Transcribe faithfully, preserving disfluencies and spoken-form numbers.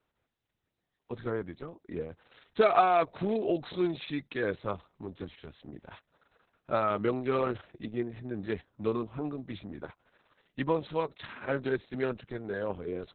어떻게 해야 되죠? 예. 자, 아, 구옥순 씨께서 문자 주셨습니다. 아, 명절이긴 했는지 너는 황금빛입니다. 이번 수학 잘 됐으면 좋겠네요. 예,